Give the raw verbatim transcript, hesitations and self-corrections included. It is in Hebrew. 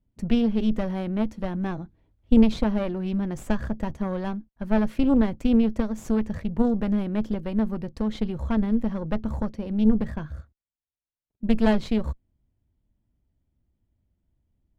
טביל העיד על האמת ואמר, הנה שהאלוהים הנשא חטאת העולם, אבל אפילו מעטים יותר עשו את החיבור בין האמת לבין עבודתו של יוחנן והרבה פחות האמינו בכך. בגלל שיוחנן